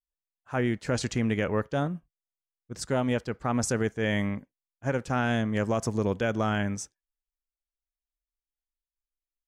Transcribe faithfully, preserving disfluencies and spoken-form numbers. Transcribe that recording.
how you trust your team to get work done. With Scrum, you have to promise everything ahead of time. You have lots of little deadlines.